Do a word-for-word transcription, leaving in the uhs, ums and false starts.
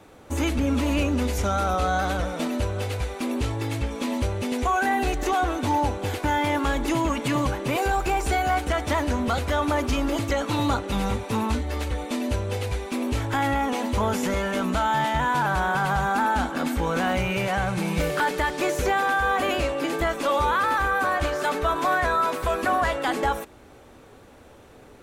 Zidi mbinu sawa. Ole litwa mguu nae majuju, nilogeshela tachandu mpaka majinite mma mm mm. Ananipozele mbaya, nafurahia mie. Hata kisari, pite soari, sampa moyo mfunue kadafu.